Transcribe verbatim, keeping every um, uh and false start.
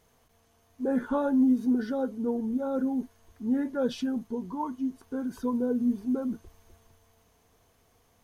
Mechanizm żadną miarą nie da się pogodzić z personalizmem.